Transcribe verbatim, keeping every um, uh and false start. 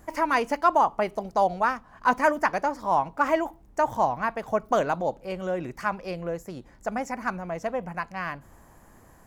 ทำไมฉันก็บอกไปตรงๆว่าเอาถ้ารู้จักกับเจ้าของก็ให้ลูกเจ้าของอะเป็นคนเปิดระบบเองเลยหรือทำเองเลยสิจะไม่ฉันทำทำไมฉันเป็นพนักงาน